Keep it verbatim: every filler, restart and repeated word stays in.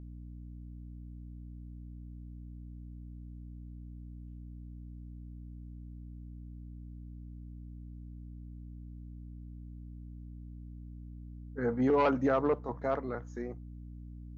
Eh, vio al diablo tocarla, sí.